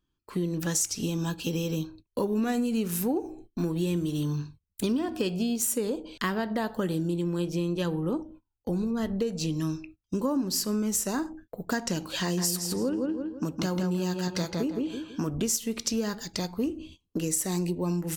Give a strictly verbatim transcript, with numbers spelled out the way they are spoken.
ku Yunivasite y'e Makerere. Obumanyirivu mu by'emirimu. Emyaka egiyise abadde akola emirimu egy'enjawulo omubadde gino ng'omusomesa ku Katakwi High School mu ttawuni ya Katakwi mu disitulikiti ya Katakwi ng'esangibwa mu